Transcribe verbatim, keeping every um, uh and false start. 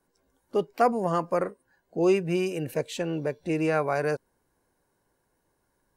तो तब वहाँ पर कोई भी इन्फेक्शन, बैक्टीरिया, वायरस